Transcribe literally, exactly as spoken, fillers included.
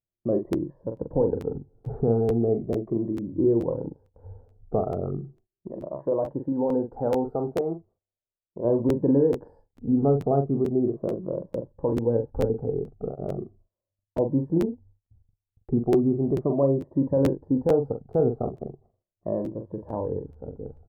motifs. That's the point of them. And they, they can be earworms. But, um, you know, I feel like if you want to tell something, you know, with the lyrics, you most likely would need a third verse. That's probably where it's predicated. But, um, obviously, people are using different ways to tell it, to tell, tell us something. And that's just how it is, I guess.